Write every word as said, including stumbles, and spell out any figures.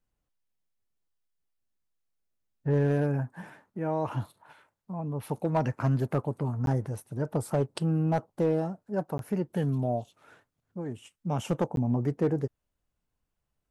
ええ、いや、あの、そこまで感じたことはないですけど、やっぱ最近になって、やっぱフィリピンも、すごい、まあ所得も伸びてるで